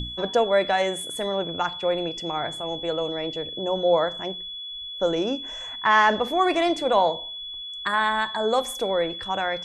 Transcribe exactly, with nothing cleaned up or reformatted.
But don't worry, guys, Simran will be back joining me tomorrow, so I won't be a Lone Ranger no more, thankfully. Um, before we get into it all, uh, a love story caught our